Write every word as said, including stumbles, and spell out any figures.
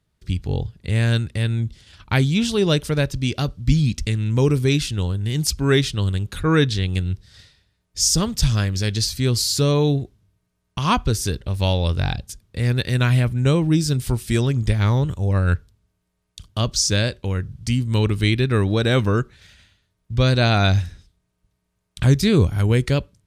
people, and and I usually like for that to be upbeat and motivational and inspirational and encouraging, and sometimes I just feel so opposite of all of that, and and I have no reason for feeling down or upset or demotivated or whatever, but uh I do I wake up